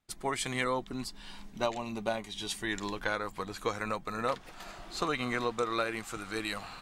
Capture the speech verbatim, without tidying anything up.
This portion here opens. That one in the back is just for you to look out of, but let's go ahead and open it up so we can get a little better lighting for the video.